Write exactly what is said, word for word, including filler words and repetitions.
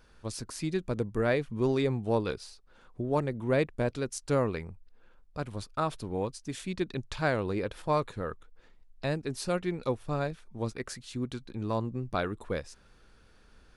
was succeeded by the brave William Wallace, who won a great battle at Stirling, but was afterwards defeated entirely at Falkirk, and in thirteen oh five was executed in London by request.